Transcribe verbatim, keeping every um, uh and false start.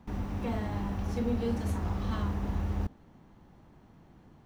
แกฉันมีเรื่องจะสารภาพ